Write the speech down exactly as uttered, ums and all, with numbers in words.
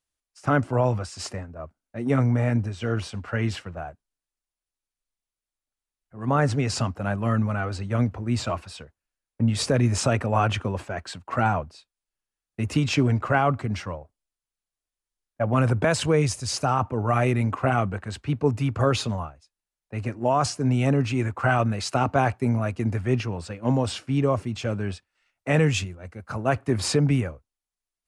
It's time for all of us to stand up. That young man deserves some praise for that. It reminds me of something I learned when I was a young police officer, when you study the psychological effects of crowds. They teach you in crowd control that one of the best ways to stop a rioting crowd, because people depersonalize. They get lost in the energy of the crowd and they stop acting like individuals. They almost feed off each other's energy like a collective symbiote.